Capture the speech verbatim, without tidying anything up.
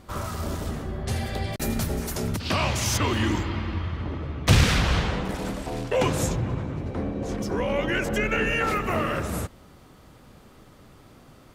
I'll show you! Boost! Strongest in the universe!